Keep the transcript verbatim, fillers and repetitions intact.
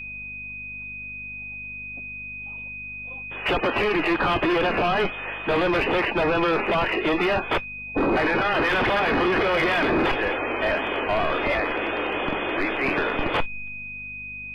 Jumper two, did you copy N F I? November sixth, November Fox, India? I did not. N F I, please go again. S R S. Repeater.